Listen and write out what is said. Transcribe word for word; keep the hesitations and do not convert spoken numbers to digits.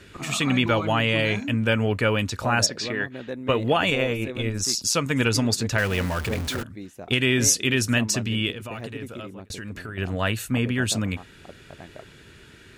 interesting to me about Y A, and then we'll go into classics here. But Y A is something that is almost entirely a marketing term. It is it is meant to be evocative of a certain period in life, maybe, or something.